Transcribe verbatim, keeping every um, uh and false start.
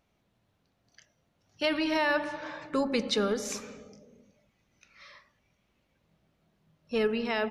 Here we have two pictures. Here we have